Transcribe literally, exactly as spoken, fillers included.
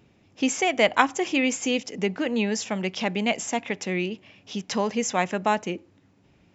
He said that after he received the good news from the Cabinet Secretary, he told his wife about it.